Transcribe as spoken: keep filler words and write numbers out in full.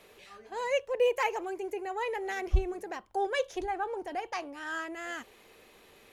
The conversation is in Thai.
เฮ้ยกูดีใจกับมึงจริงๆนะเว้ยนานๆทีมึงจะแบบกูไม่คิดเลยว่ามึงจะได้แต่งงานน่ะ